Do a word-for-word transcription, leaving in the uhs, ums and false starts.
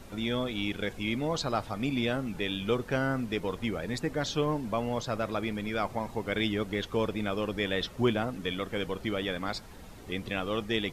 Y recibimos a la familia del Lorca Deportiva. En este caso vamos a dar la bienvenida a Juanjo Carrillo, que es coordinador de la escuela del Lorca Deportiva y además entrenador del equipo.